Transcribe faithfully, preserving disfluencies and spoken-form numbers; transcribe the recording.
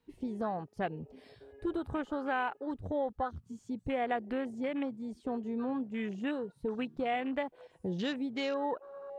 suffisante. Toute autre chose à Outreau, participer à la deuxième édition du Monde du Jeu ce week-end. Jeux vidéo